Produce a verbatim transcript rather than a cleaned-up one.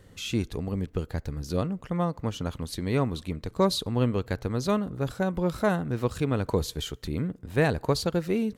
שיט, אומרים את ברכת המזון, כלומר, כמו שאנחנו עושים היום, מוזגים את הכוס, אומרים ברכת המזון, ואחרי הברכה מברכים על הכוס ושותים, ועל הכוס הרביעית